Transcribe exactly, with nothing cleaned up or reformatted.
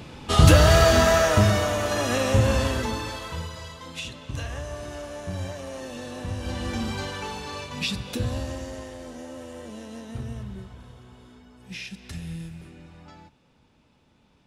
Je t'aime, je t'aime.